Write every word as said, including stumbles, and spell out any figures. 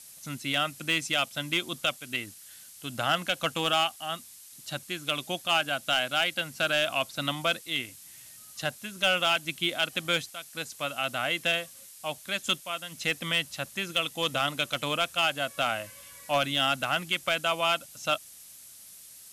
Option C Andhra Pradesh या option D Uttar Pradesh. तो धान का कटोरा छत्तीसगढ़ को कहा जाता है। राइट आंसर है ऑप्शन नंबर ए। छत्तीसगढ़ राज्य की अर्थव्यवस्था कृषि पर आधारित है और कृषि उत्पादन क्षेत्र में छत्तीसगढ़ को धान का कटोरा कहा जाता है और यहाँ धान की पैदावार